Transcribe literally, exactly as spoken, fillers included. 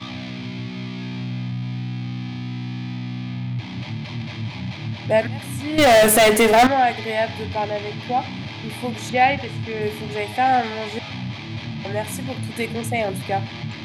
Bah, merci, euh, ça a été vraiment agréable de parler avec toi. Il faut que j'y aille parce qu'il faut que j'aille faire à manger. Merci pour tous tes conseils en tout cas.